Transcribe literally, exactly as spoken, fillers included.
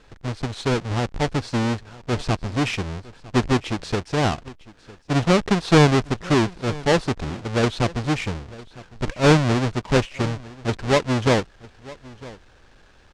using certain hypotheses or suppositions with which it sets out. It is not concerned with the truth or falsity of those suppositions, but only with the question as to what result